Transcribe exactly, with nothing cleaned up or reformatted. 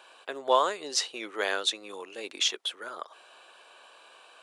And why is he rousing your ladyship's wrath?